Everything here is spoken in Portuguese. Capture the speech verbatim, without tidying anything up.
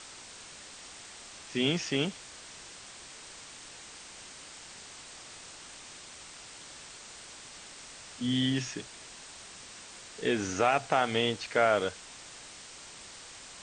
Sim, sim. Isso. Exatamente, cara.